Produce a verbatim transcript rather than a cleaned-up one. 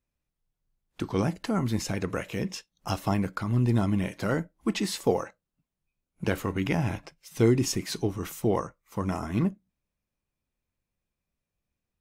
To collect terms inside a bracket, I'll find a common denominator, which is four. Therefore we get thirty-six over four for nine.